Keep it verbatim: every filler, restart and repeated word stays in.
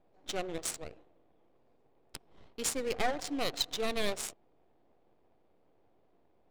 generously. You see, the ultimate generous